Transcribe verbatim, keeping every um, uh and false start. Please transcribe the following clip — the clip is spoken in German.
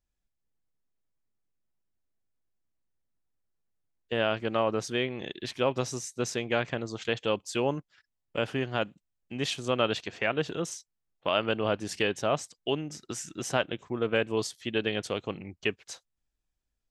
Ja, genau. Deswegen, ich glaube, das ist deswegen gar keine so schlechte Option, weil Frieren halt nicht sonderlich gefährlich ist. Vor allem, wenn du halt die Skills hast. Und es ist halt eine coole Welt, wo es viele Dinge zu erkunden gibt.